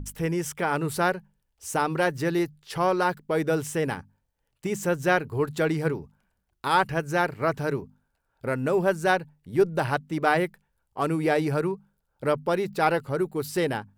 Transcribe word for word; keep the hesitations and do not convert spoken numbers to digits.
स्थेनिसका अनुसार साम्राज्यले छ लाख पैदल सेना, तिस हजार घोडचढीहरू, आठ हजार रथहरू र नौ हजार युद्ध हात्तीबाहेक अनुयायीहरू र परिचारकहरूको सेना